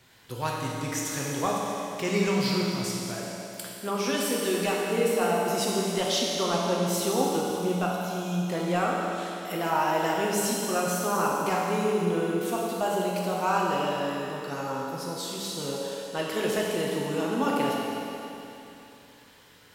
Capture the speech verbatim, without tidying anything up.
droite et d'extrême droite. Quel est l'enjeu principal? L'enjeu, c'est de garder sa position de leadership dans la coalition, le premier parti italien. Elle a, elle a réussi pour l'instant à garder une, une forte base électorale, euh, donc un consensus, euh, malgré le fait qu'elle est au gouvernement et qu'elle a